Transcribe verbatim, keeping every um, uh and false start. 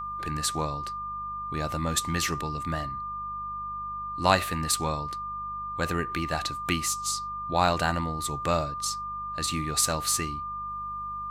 in this world, we are the most miserable of men. Life in this world, whether it be that of beasts, wild animals or birds, as you yourself see,